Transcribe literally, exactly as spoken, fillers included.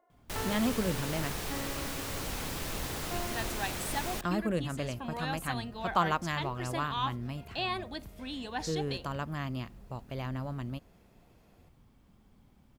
งั้นให้คนอื่นทำได้ไหมเอาให้คนอื่นทำไปเลยเพราะทำไม่ทันเพราะตอนรับงานบอกแล้วว่ามันไม่ทันคือตอนรับงานเนี่ยบอกไปแล้วนะว่ามันไม่